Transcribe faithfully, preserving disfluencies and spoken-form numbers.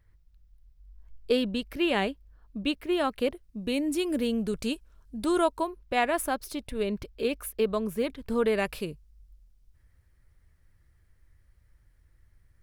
এই বিক্রিয়ায় বিক্রিয়কের benzene ring দুটি দুরকম প্যারা সাবস্টিটুয়েন্ট এক্স এবং জেড ধরে রাখে।